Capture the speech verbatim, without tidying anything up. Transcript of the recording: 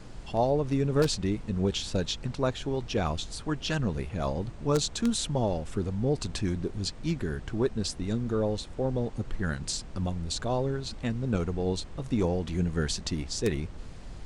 hall of the university in which such intellectual jousts were generally held was too small for the multitude that was eager to witness the young girl's formal appearance among the scholars and the notables of the old university city.